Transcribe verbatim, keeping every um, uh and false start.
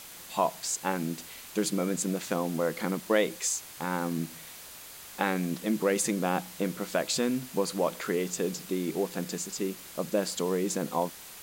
pops, and there's moments in the film where it kind of breaks. Um, and embracing that imperfection was what created the authenticity of their stories and of